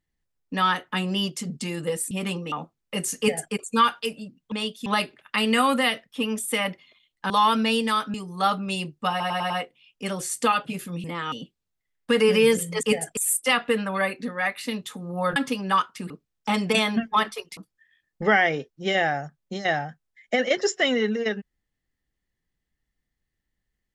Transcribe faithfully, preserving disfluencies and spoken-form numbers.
not I need to do this hitting me. It's it's yeah. it's not it make you like I know that King said a law may not make you love me, but it'll stop you from now. But it is it's yeah. a step in the right direction toward wanting not to and then wanting to. Right. Yeah. Yeah. And interesting to live